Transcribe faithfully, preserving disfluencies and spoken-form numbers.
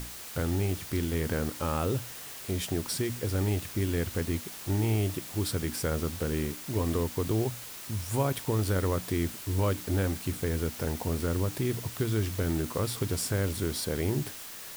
négy pilléren áll és nyugszik, ez a négy pillér pedig négy huszadik századbeli gondolkodó, vagy konzervatív, vagy nem kifejezetten konzervatív. A közös bennük az, hogy a szerző szerint